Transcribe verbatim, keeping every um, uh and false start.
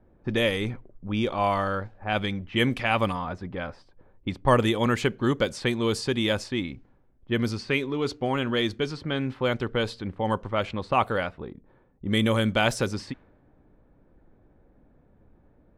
Today, we are having Jim Kavanaugh as a guest. He's part of the ownership group at Saint Louis City S C. Jim is a Saint Louis born and raised businessman, philanthropist, and former professional soccer athlete. You may know him best as a C-